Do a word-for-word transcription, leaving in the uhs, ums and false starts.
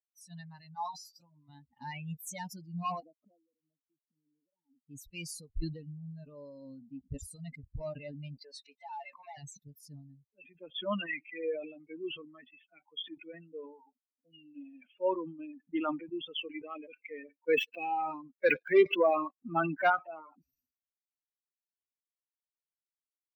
Mare Nostrum ha iniziato di nuovo ad accogliere moltissimi migranti, spesso più del numero di persone che può realmente ospitare. Com'è la situazione? La situazione è che a Lampedusa ormai si sta costituendo un forum di Lampedusa solidale, perché questa perpetua mancata